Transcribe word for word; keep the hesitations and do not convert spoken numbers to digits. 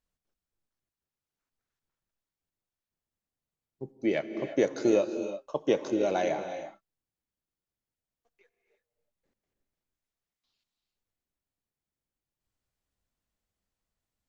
ข้าวเปียกข้าวเปียกคือข้าวเปียกคืออะไรอ่ะ